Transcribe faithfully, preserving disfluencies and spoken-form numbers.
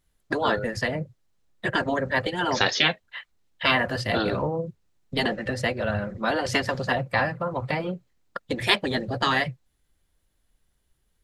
Đúng rồi, thì Ừ. sẽ rất là vui trong hai tiếng đó luôn. Xả stress. Hai là tôi sẽ Ừ. kiểu gia đình thì tôi sẽ kiểu là mỗi lần xem xong tôi sẽ cả có một cái nhìn khác về gia đình của tôi ấy.